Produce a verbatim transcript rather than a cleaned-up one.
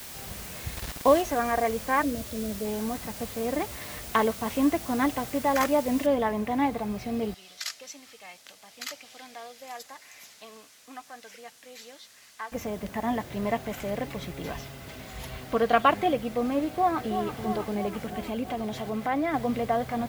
Hoy se van a realizar misiones de muestras P C R a los pacientes con alta hospitalaria dentro de la ventana de transmisión del virus. ¿Qué significa esto? Pacientes que fueron dados de alta en unos cuantos días previos a que se detectaran las primeras P C R positivas. Por otra parte, el equipo médico y junto con el equipo especialista que nos acompaña ha completado esta noche